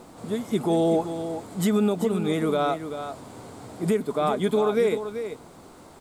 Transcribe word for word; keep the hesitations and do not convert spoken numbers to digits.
でこう自分の好みのメールが出るとかいうところで